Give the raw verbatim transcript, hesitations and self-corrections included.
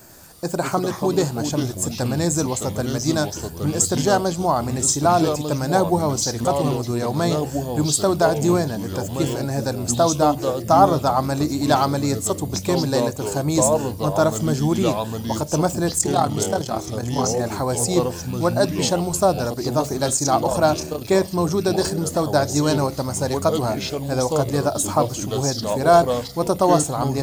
إثر حملة مداهمة شملت ست منازل وسط المدينة من استرجاع مجموعة من السلع التي تم نهبها وسرقتها منذ يومين بمستودع الديوانة، للتذكير أن هذا المستودع تعرض عملي إلى عملية سطو بالكامل ليلة الخميس من طرف مجهولين، وقد تمثلت السلع المسترجعة في مجموعة من الحواسيب والأدبشة المصادرة بالإضافة إلى سلع أخرى كانت موجودة داخل مستودع الديوانة وتم سرقتها، هذا وقد لاذ أصحاب الشبهات بالفرار وتتواصل عمليات